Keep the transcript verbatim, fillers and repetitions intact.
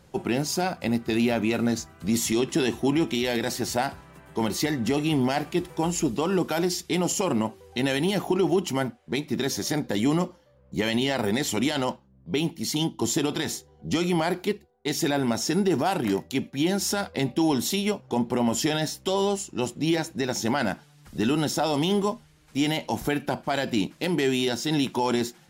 Prensa en este día viernes dieciocho de julio, que llega gracias a Comercial Jogging Market con sus dos locales en Osorno, en Avenida Julio Buchmann veintitrés sesenta y uno y Avenida René Soriano veinticinco cero tres. Jogging Market es el almacén de barrio que piensa en tu bolsillo, con promociones todos los días de la semana. De lunes a domingo tiene ofertas para ti en bebidas, en licores,